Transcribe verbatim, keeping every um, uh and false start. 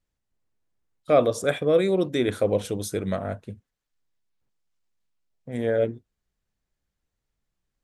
خلص احضري وردي لي خبر شو بصير معاكي. يا